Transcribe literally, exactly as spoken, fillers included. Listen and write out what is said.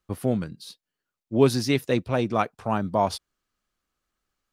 performance was as if they played like prime Barcelona.